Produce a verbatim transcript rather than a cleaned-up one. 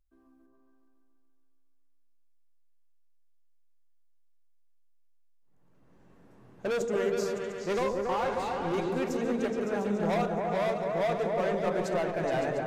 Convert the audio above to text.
Hello students, देखो आज liquid silicon chapter में हम बहुत बहुत बहुत इंपॉर्टेंट टॉपिक स्टार्ट करने जा रहे हैं।